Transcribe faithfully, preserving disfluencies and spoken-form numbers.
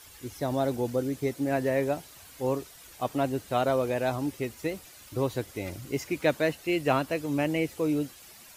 इससे हमारा गोबर भी खेत में आ जाएगा और अपना जो चारा वगैरह हम खेत से ढो सकते हैं। इसकी कैपेसिटी जहाँ तक मैंने इसको यूज